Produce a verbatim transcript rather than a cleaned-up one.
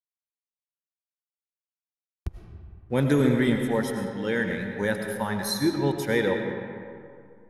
When doing reinforcement learning, we have to find a suitable trade-off.